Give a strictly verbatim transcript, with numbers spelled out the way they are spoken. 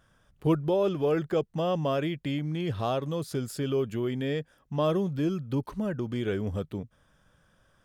Football world કપમાં મારી ટીમની હારનો સિલસિલો જોઈને મારું દિલ દુઃખમાં ડૂબી રહ્યું હતું.